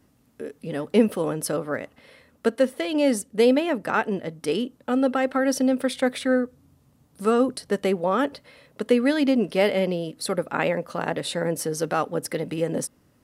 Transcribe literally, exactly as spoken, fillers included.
you know, influence over it. But the thing is, they may have gotten a date on the bipartisan infrastructure vote that they want, but they really didn't get any sort of ironclad assurances about what's going to be in this